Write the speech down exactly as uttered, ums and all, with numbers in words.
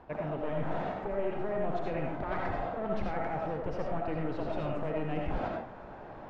Second of win, very, very much getting back on track after a disappointing resumption on Friday night.